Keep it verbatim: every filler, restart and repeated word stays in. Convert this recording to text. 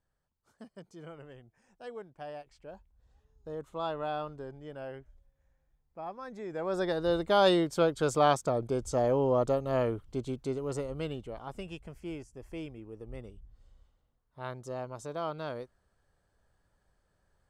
Do you know what I mean? They wouldn't pay extra. They would fly around and, you know, but mind you, there was a there was a guy who spoke to us last time did say, oh, I don't know, did you did it was it a mini drone? I think he confused the Fimi with a mini, and um, I said, oh no, it